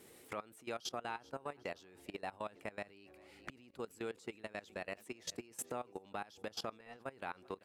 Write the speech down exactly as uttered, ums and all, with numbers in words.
Francia saláta vagy dezsőféle halkeverék, pirított zöldséglevesbe recés tészta, gombás besamel vagy rántott